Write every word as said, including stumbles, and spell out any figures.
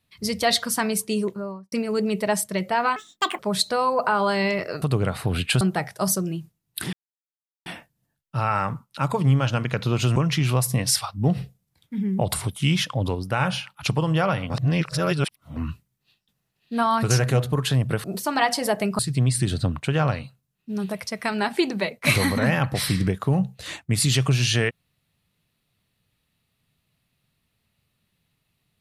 že ťažko sa mi s, tých, s tými ľuďmi teraz stretáva. Tak poštou, ale... Fotografov, že čo? Kontakt osobný. A ako vnímaš napríklad toto, čo skončíš vlastne svadbu, mm-hmm. odfotíš, odovzdáš a čo potom ďalej? No, toto je také odporúčanie pre... Som radšej za ten... Čo si ty myslíš o tom? Čo ďalej? No tak čakám na feedback. Dobre, a po feedbacku? Myslíš akože, že